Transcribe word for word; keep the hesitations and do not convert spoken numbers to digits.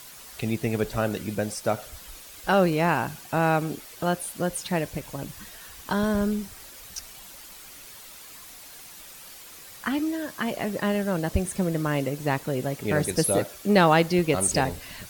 Can you think of a time that you've been stuck? Oh yeah. Um, let's let's try to pick one. Um, I'm not. I, I I don't know. Nothing's coming to mind exactly. Like you for a specific. No, I do get I'm stuck. Kidding.